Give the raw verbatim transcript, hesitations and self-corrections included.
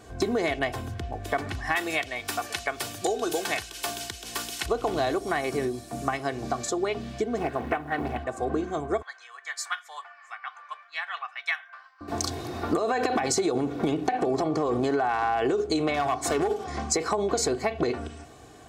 chín mươi héc này, một trăm hai mươi héc này và một trăm bốn mươi bốn héc. Với công nghệ lúc này thì màn hình tần số quét chín mươi héc và một trăm hai mươi héc đã phổ biến hơn rất là nhiều ở trên smartphone và nó cũng có giá rất là phải chăng. Đối với các bạn sử dụng những tác vụ thông thường như là lướt email hoặc Facebook sẽ không có sự khác biệt